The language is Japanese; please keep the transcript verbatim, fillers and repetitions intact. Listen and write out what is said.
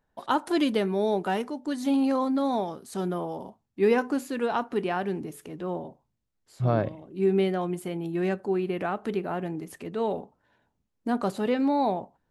アプリでも外国人用のその予約するアプリあるんですけど、そはい。の有名なお店に予約を入れるアプリがあるんですけど、なんかそれも